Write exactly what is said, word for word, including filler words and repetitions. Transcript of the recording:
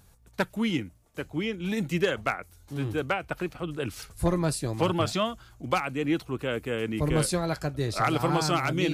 تكوين تكوين الانتداب بعد بعد تقريبا حدود ألف فورماسيون فورماسيون وبعد يعني يدخلوا ك يعني فورماسيون على قداش على فورماسيون عامين